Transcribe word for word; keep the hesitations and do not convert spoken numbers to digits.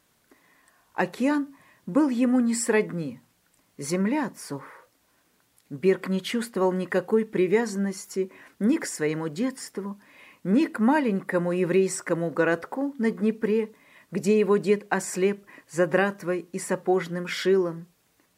Океан был ему не сродни, земля отцов. Бирк не чувствовал никакой привязанности ни к своему детству, ни к маленькому еврейскому городку на Днепре, где его дед ослеп за дратвой и сапожным шилом.